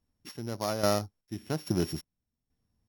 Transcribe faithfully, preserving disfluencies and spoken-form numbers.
Ich finde, da war ja die Festival